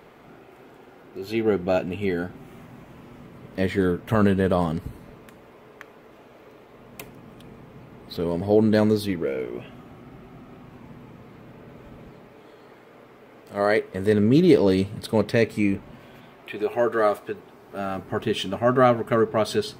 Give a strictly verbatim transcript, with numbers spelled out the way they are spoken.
the zero button here as you're turning it on. So I'm holding down the zero. Alright, and then immediately it's going to take you to the hard drive uh, partition. The hard drive recovery process